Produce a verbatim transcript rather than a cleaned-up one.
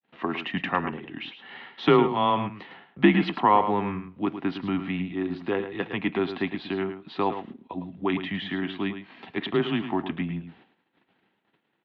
first two Terminators. So, um, biggest problem with this movie is that I think it does take itself way too seriously, especially for it to be